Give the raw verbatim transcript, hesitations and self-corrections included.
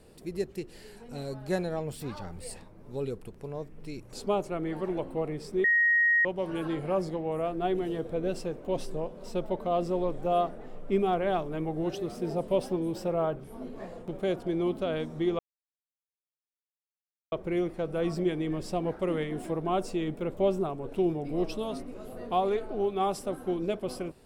vidjeti. Generalno sviđa mi se. Volio bi to ponoviti. Smatram i vrlo korisni. Obavljenih razgovora najmanje pedeset posto se pokazalo da ima realne mogućnosti za poslovnu saradnju. U pet minuta je bila prilika da izmijenimo samo prve informacije i prepoznamo tu mogućnost, ali u nastavku neposredno